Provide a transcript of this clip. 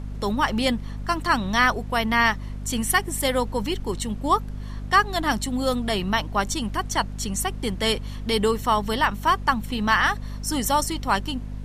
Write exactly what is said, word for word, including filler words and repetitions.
tố ngoại biên, căng thẳng Nga-Ukraine, chính sách Zero Covid của Trung Quốc. Các ngân hàng trung ương đẩy mạnh quá trình thắt chặt chính sách tiền tệ để đối phó với lạm phát tăng phi mã, rủi ro suy thoái kinh